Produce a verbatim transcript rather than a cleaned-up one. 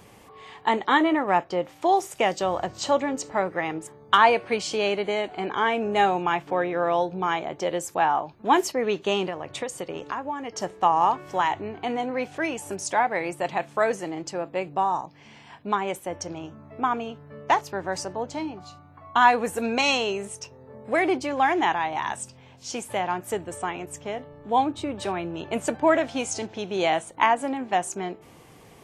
An uninterrupted, full schedule of children's programs. I appreciated it, and I know my four-year-old Maya did as well. Once we regained electricity, I wanted to thaw, flatten, and then refreeze some strawberries that had frozen into a big ball. Maya said to me, "Mommy, that's reversible change." I was amazed. "Where did you learn that?" I asked. She said, "On Sid the Science Kid. Won't you join me in support of Houston P B S as an investment